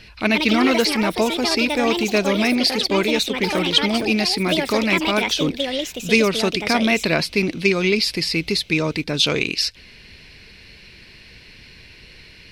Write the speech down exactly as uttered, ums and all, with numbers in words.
Ανακοινώνοντας την απόφαση, είπε ότι δεδομένης της πορείας του πληθωρισμού είναι σημαντικό να υπάρξουν διορθωτικά μέτρα στην διολίσθηση της ποιότητας ζωής.